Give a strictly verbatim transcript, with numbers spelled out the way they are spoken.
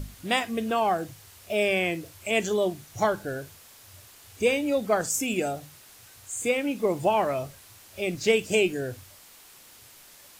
Matt Menard and Angelo Parker, Daniel Garcia, Sammy Guevara, and Jake Hager